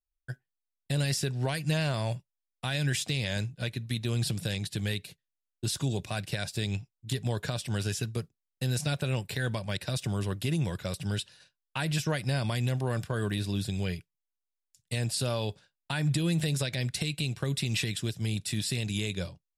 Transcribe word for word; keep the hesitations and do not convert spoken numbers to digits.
And I said, right now, I understand I could be doing some things to make the School of Podcasting get more customers. I said, but, and it's not that I don't care about my customers or getting more customers. I just right now, my number one priority is losing weight. And so I'm doing things like I'm taking protein shakes with me to San Diego